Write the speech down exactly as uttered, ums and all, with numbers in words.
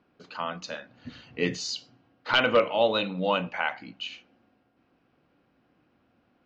content. It's kind of an all-in-one package.